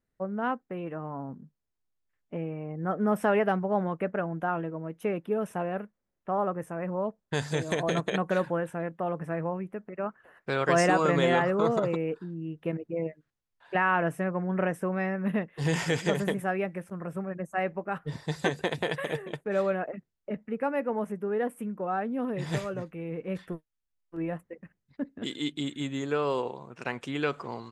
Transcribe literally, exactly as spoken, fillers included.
onda, pero eh, no, no sabría tampoco como qué preguntarle, como, che, quiero saber todo lo que sabés vos, pero, o no, no creo poder saber todo lo que sabés vos, ¿viste? Pero Pero poder aprender resúmemelo. algo eh, y que me quede, claro, hacerme como un resumen. No sé si sabían que es un resumen en esa época, pero bueno, es- explícame como si tuvieras cinco años de todo lo que estu- estudiaste. Y, y, y, y dilo tranquilo, con,